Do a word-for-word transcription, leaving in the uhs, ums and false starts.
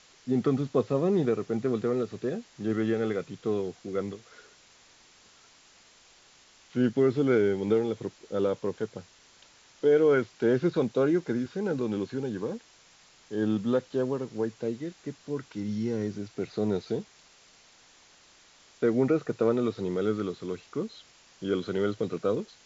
Y entonces pasaban y de repente volteaban la azotea y ahí veían al gatito jugando. Sí, por eso le mandaron la pro- a la profeta. Pero este, ese santuario que dicen, a donde los iban a llevar, el Black Jaguar White Tiger, qué porquería esas personas, ¿eh? Según rescataban a los animales de los zoológicos y a los animales maltratados,